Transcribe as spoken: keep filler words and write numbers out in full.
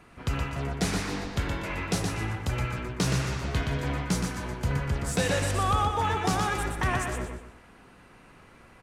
Say that small boy once asked